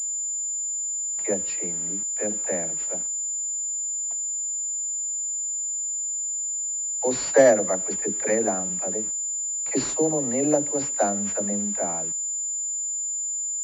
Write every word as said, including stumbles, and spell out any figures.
che accendi per terza. Osserva queste tre lampade che sono nella tua stanza mentale.